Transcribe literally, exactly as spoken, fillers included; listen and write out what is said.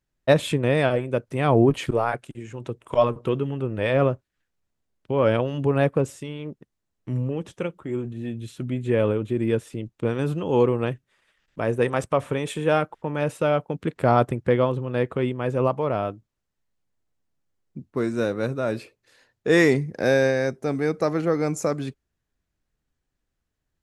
Nordeste, né? Ainda tem a ult lá que junta, cola todo mundo nela. Pô, é um boneco assim muito tranquilo de, de subir de ela, eu diria assim, pelo menos no ouro, né? Mas daí mais pra frente já começa a complicar, tem que pegar uns bonecos aí mais elaborados. Pois é, verdade. Ei, é, também eu tava jogando, sabe de